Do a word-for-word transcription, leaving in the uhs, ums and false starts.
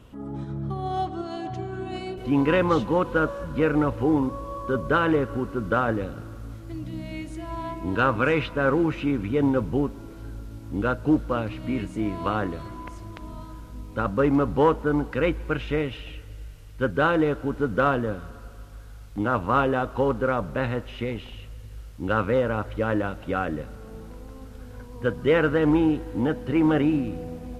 Tingrema gotat gierna fund, tădalea cu tădalea, nga vreșta rușii vien năbut, nga cupa șpirtii valea. Ta băi mă botăn cret părșeș, tădalea cu tădalea, nga valea codra behet șeș, nga vera fialea fialea. Të derdhemi në trimëri,